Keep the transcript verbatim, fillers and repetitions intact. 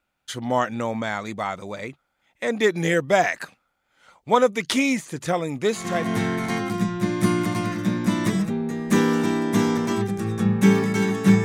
to Martin O'Malley, by the way, and didn't hear back. One of the keys to telling this type of...